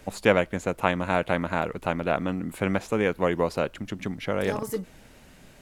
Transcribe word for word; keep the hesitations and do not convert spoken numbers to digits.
måste jag verkligen så här tajma här, tajma här och tajma där. Men för det mesta det var det bara så här tjum, tjum, tjum, köra igenom. Ja,